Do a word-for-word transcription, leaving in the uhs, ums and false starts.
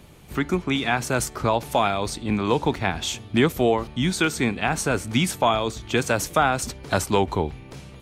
frequently access cloud files in the local cache. Therefore, users can access these files just as fast as local.